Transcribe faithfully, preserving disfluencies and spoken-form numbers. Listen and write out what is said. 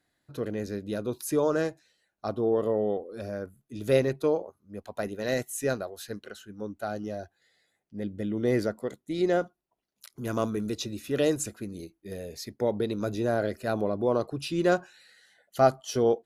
torinese di adozione, adoro eh, il Veneto, mio papà è di Venezia, andavo sempre su in montagna nel Bellunese a Cortina, mia mamma invece di Firenze, quindi eh, si può ben immaginare che amo la buona cucina. Faccio